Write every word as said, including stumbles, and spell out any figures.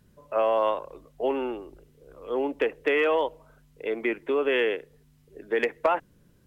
uh, un, un testeo en virtud de, del espacio